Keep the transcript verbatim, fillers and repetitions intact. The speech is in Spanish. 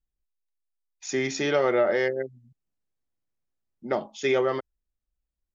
Sí, sí, la verdad. Eh, no, sí, obviamente.